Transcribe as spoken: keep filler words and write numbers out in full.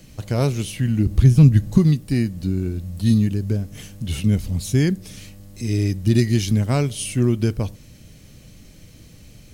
Carras, je suis le président du comité de Digne-les-Bains du Souvenir français et délégué général sur le département.